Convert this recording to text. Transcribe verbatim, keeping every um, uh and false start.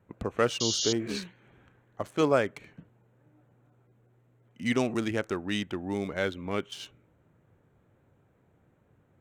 professional space, I feel like you don't really have to read the room as much